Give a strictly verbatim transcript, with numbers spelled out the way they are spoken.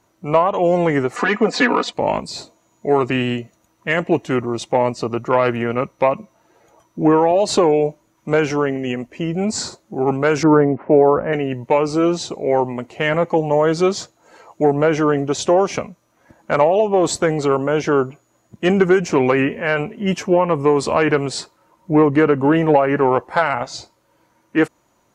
not only the frequency response or the amplitude response of the drive unit, but we're also measuring the impedance. We're measuring for any buzzes or mechanical noises. We're measuring distortion. And all of those things are measured individually, and each one of those items will get a green light or a pass if